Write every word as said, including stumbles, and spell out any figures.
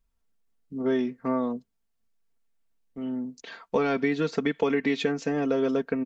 वही हाँ। हम्म। और अभी जो सभी पॉलिटिशियंस हैं अलग अलग